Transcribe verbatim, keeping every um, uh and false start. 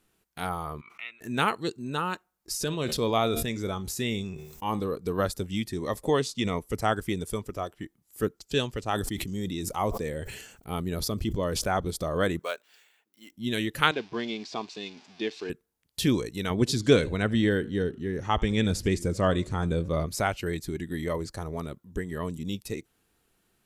um, and not re- not similar to a lot of the things that I'm seeing on the the rest of YouTube. Of course, you know, photography and the film photography for film photography community is out there. Um, you know, some people are established already, but you, you know, you're kind of bringing something different to it, you know, which is good. Whenever you're you're you're hopping in a space that's already kind of um, saturated to a degree, you always kind of want to bring your own unique take.